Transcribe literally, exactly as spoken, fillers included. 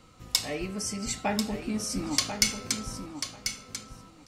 Aí vocês espalham um pouquinho assim, ó. Espalha um pouquinho assim, ó.